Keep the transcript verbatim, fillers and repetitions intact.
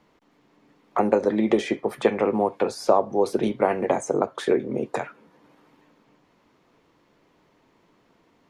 Under the leadership of General Motors, Saab was rebranded as a luxury maker.